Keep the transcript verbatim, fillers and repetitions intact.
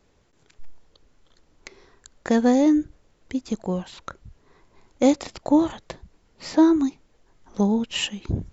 квн пятигорск этот город самый лучший